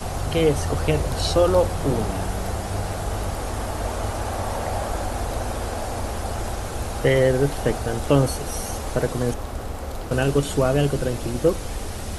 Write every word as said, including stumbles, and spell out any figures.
que escoger solo una. Perfecto, entonces, para comenzar con algo suave, algo tranquilito,